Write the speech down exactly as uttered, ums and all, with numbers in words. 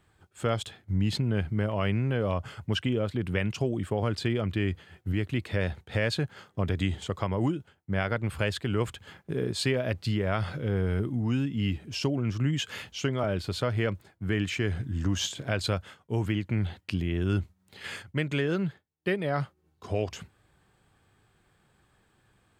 først missende med øjnene og måske også lidt vantro i forhold til, om det virkelig kan passe. Og da de så kommer ud, mærker den friske luft, øh, ser, at de er øh, ude i solens lys, synger altså så her, welche Lust, altså, åh, hvilken glæde. Men glæden, den er kort.